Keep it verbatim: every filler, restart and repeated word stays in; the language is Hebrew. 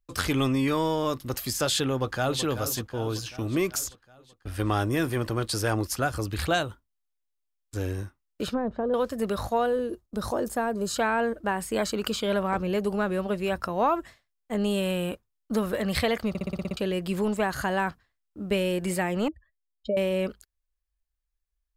חילוניות בתפיסה שלו, בקהל שלו, ועשית פה איזשהו מיקס, ומעניין, ואם את אומרת שזה היה מוצלח, אז בכלל. זה... תשמע, אפשר לראות את זה בכל, בכל צעד ושעל בעשייה שלי כשיראל אברהמי. לדוגמה, ביום רביעי הקרוב, אני, דוב, אני חלק של גיוון והכלה בדיזיינינג, ש...